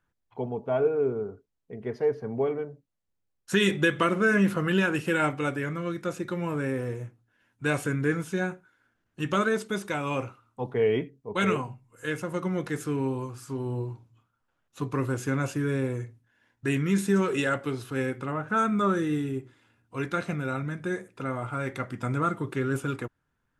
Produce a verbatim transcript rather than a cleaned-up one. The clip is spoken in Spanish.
como tal, en qué se desenvuelven. Sí, de parte de mi familia, dijera, platicando un poquito así como de, de ascendencia, mi padre es pescador. Ok, ok, Bueno, esa fue como que su, su, su profesión así de, de inicio y ya pues fue trabajando y ahorita generalmente trabaja de capitán de barco, que él es el que